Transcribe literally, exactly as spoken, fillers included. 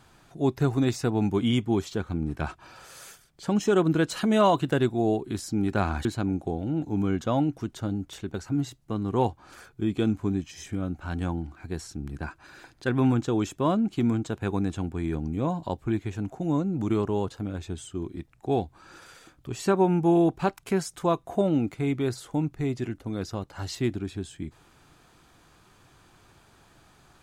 오태훈의 시사본부 이 부 시작합니다. 청취자 여러분들의 참여 기다리고 있습니다. 일삼공 우물정 구칠삼공 번으로 의견 보내주시면 반영하겠습니다. 짧은 문자 오십 원, 긴 문자 백 원의 정보 이용료, 어플리케이션 콩은 무료로 참여하실 수 있고 또 시사본부 팟캐스트와 콩 케이비에스 홈페이지를 통해서 다시 들으실 수 있고